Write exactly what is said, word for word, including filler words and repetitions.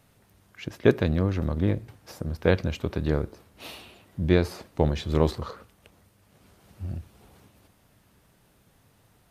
В шесть лет они уже могли самостоятельно что-то делать, без помощи взрослых.